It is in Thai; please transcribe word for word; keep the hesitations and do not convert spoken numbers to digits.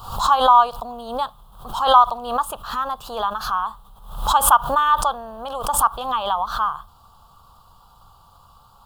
พลอยรออยู่ตรงนี้เนี่ยพลอยรอตรงนี้มาสิบห้านาทีแล้วนะคะพลอยซับหน้าจนไม่รู้จะซับยังไงแล้วอะค่ะ